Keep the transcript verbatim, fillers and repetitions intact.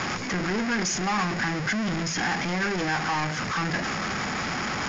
The river is long and drains an area of under.